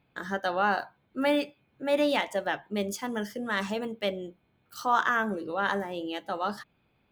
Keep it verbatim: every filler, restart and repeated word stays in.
อะฮะ แต่ว่าไม่ ไม่ได้อยากจะแบบ เมนชัน มันขึ้นมาให้มันเป็นข้ออ้าง หรือว่าอะไรอย่างเงี้ย แต่ว่า